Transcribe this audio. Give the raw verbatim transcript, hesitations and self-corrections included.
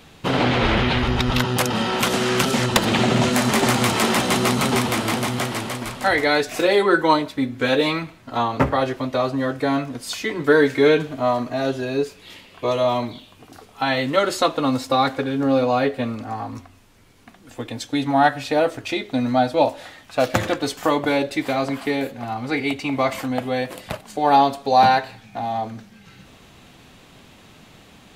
Alright guys, today we're going to be betting um, the Project one thousand yard gun. It's shooting very good um, as is, but um, I noticed something on the stock that I didn't really like, and um, if we can squeeze more accuracy out of it for cheap, then we might as well. So I picked up this ProBed two thousand kit. Um, it was like eighteen bucks from Midway, four ounce black. Um,